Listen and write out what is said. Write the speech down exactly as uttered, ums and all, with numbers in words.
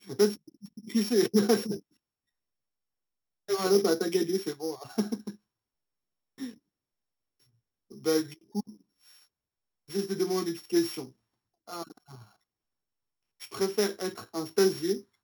Puis c'est et voilà, bah, tu gagné, c'est bon, hein. Bah, du coup, je te demande une question. Ah, je préfère être un stagiaire